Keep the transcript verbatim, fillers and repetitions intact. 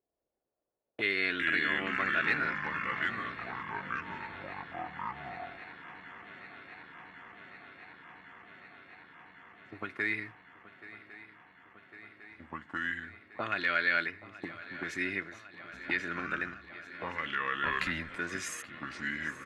El río Magdalena. ¿Ese fue el que dije? Fue el que dije. Ah, vale, vale, vale. Sí, pues sí dije, pues sí, es el Magdalena. Ah, vale, vale, Ok, vale. entonces Pues sí,